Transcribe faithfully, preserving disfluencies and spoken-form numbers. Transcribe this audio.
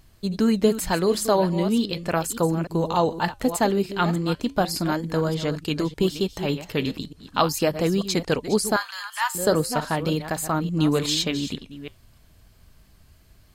دوی د څلور سوه نوي اعتراض کوونکو او اته څلوېښت امنیتي پرسونل د وژل کېدو پیښې تایید کړي دي او زیاتوي چې تر اوسه له زرو څخه ډېر کسان نیول شوي دي.